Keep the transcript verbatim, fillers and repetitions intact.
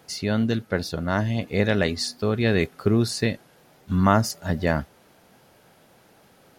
La misión del personaje era la historia de Cruce más allá.